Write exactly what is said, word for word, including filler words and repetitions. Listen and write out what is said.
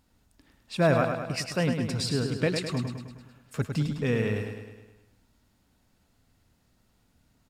Sverige var ekstremt interesseret i Baltikum, fordi øh,